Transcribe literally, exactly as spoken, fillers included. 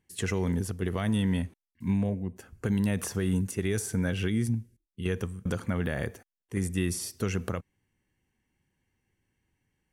с тяжелыми заболеваниями могут поменять свои интересы на жизнь, и это вдохновляет. Ты здесь тоже про